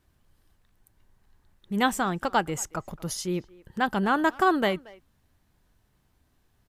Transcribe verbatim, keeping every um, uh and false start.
皆さんいかがですか？今年なんかなんだかんだ言って